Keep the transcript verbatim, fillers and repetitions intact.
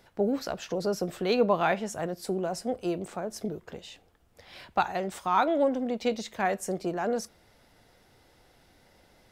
Berufsabschlusses im Pflegebereich ist eine Zulassung ebenfalls möglich. Bei allen Fragen rund um die Tätigkeit sind die Landes